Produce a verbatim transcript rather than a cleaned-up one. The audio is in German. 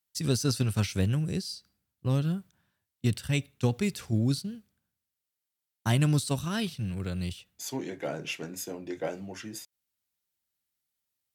Wisst ihr, was das für eine Verschwendung ist, Leute? Ihr trägt doppelt Hosen? Eine muss doch reichen, oder nicht? So, ihr geilen Schwänze und ihr geilen Muschis.